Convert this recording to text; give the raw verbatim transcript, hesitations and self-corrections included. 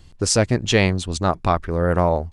The second James was not popular at all.